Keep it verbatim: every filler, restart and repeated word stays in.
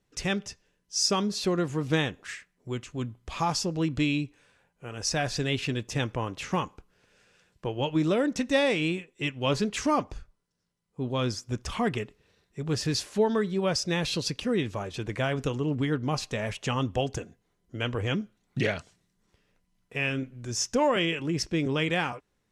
tempt some sort of revenge, which would possibly be an assassination attempt on Trump. But what we learned today, it wasn't Trump who was the target. It was his former U S National Security Advisor, the guy with the little weird mustache, John Bolton. Remember him? Yeah. And the story, at least being laid out,